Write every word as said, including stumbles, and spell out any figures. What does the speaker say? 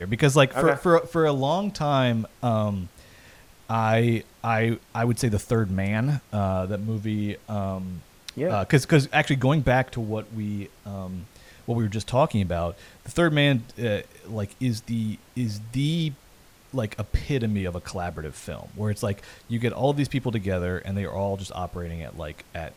because like for, okay. for for a long time, um, I I I would say The Third Man, uh, that movie, um, yeah, because uh, because actually going back to what we um, what we were just talking about, The Third Man, uh, like is the is the like epitome of a collaborative film where it's like you get all of these people together and they are all just operating at like at